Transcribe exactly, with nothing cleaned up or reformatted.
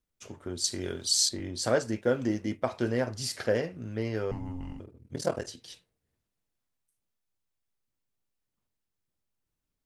Je trouve que c'est, euh, c'est, ça reste des, quand même des, des partenaires discrets, mais, euh, mais sympathiques.